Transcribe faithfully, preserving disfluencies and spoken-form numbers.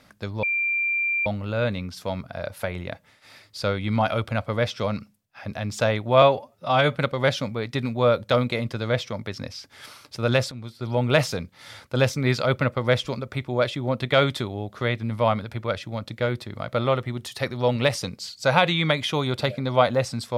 the wrong learnings from uh, failure. So you might open up a restaurant and, and say, well, I opened up a restaurant, but it didn't work. Don't get into the restaurant business. So the lesson was the wrong lesson. The lesson is open up a restaurant that people actually want to go to, or create an environment that people actually want to go to, right? But a lot of people take the wrong lessons. So how do you make sure you're taking the right lessons from